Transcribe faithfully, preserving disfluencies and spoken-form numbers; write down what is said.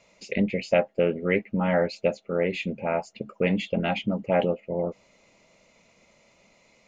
intercepted Rick Meyer's desperation pass to clinch the national title for